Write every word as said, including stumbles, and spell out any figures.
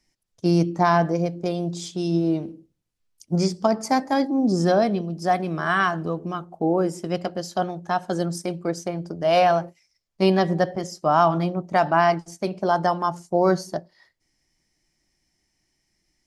que tá, de repente, diz- pode ser até um desânimo, desanimado, alguma coisa, você vê que a pessoa não tá fazendo cem por cento dela, nem na vida pessoal, nem no trabalho, você tem que ir lá dar uma força.